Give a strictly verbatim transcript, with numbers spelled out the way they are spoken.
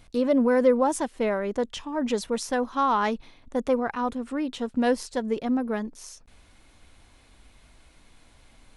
Even where there was a ferry, the charges were so high that they were out of reach of most of the immigrants.